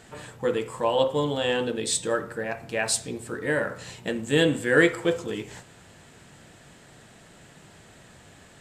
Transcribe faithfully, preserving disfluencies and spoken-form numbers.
where they crawl up on land and they start gasping for air. And then very quickly,